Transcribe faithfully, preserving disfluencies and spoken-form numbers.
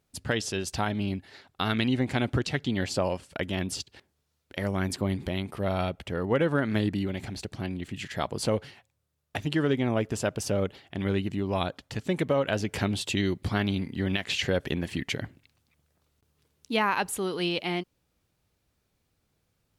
prices, timing, um, and even kind of protecting yourself against airlines going bankrupt or whatever it may be when it comes to planning your future travel. So I think you're really going to like this episode and really give you a lot to think about as it comes to planning your next trip in the future. Yeah, absolutely. And